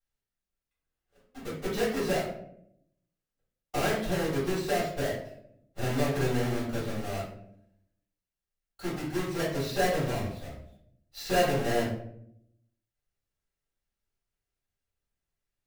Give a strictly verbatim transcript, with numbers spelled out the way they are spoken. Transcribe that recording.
But, but check this out. I'm told that this suspect, and I'm not going to name him because I'm not, could be good for up to seven homicides. Seven, man.